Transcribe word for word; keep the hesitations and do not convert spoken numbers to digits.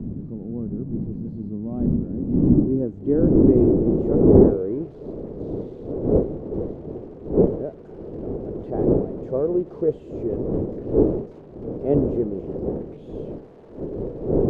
order because this is a library. We have Derek Bate and Chuck Berry. Yeah. Tagline: Charlie Christian and Jimi Hendrix.